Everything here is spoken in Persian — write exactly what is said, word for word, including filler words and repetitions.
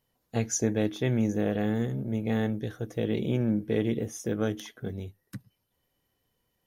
عکس بچه میذارن میگن به خاطر این برید ازدواج کنید.